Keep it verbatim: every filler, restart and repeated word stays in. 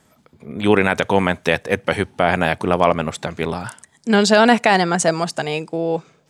juuri näitä kommentteja, että etpä hyppää enää ja kyllä valmennus tämän pilaa? No se on ehkä enemmän semmoista niin kuin